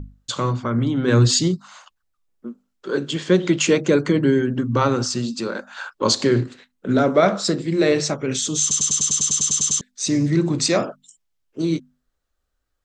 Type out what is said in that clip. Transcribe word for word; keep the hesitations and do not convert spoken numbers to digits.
seras en famille, mais aussi euh, du fait que tu es quelqu'un de, de balancé, je dirais. Parce que là-bas, cette ville-là, elle s'appelle Sosso. C'est une ville côtière. Et